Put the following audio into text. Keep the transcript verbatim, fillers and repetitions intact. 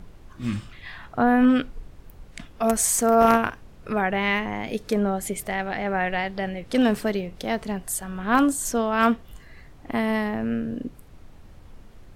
Mm. Um, og så var det ikke nå sist jeg var, jeg var der denne uken, men forrige uke jeg trente sammen med han, så um,